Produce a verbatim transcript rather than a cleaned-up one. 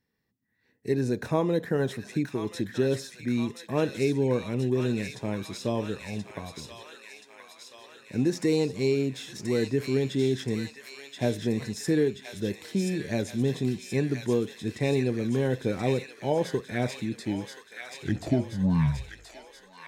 It is a common occurrence for people to just be unable or unwilling at times to solve their own problems. In this day and age where differentiation has been considered the key, as mentioned in the book, The Tanning of America, I would also ask you to incorporate